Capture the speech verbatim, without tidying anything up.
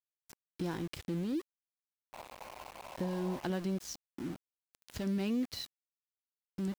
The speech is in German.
ja ein Krimi. Ähm, allerdings vermengt mit